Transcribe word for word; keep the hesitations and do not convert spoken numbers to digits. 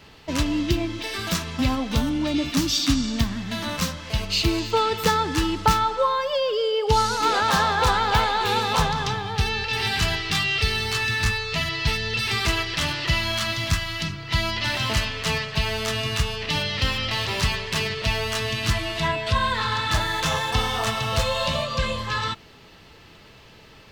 要稳稳的不醒来，是否早已把我遗忘？